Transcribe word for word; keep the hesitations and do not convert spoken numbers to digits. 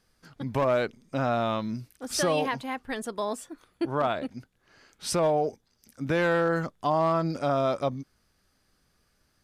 But um, well, still, so, you have to have principles. Right. So they're on uh, a